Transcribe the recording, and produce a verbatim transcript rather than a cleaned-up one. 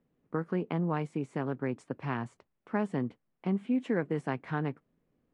Berkeley N Y C celebrates the past, present, and future of this iconic